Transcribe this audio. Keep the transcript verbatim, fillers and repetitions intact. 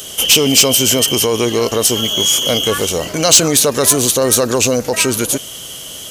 przewodniczący Związku Zawodowego Pracowników N K F S A. Nasze miejsca pracy zostały zagrożone poprzez decyzję